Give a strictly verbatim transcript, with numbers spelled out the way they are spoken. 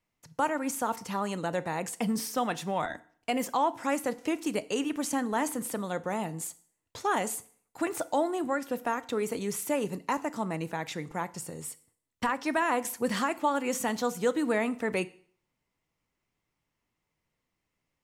buttery soft Italian leather bags, and so much more. And is all priced at fifty to eighty percent less than similar brands. Plus, Quince only works with factories that use safe and ethical manufacturing practices. Pack your bags with high-quality essentials you'll be wearing for big...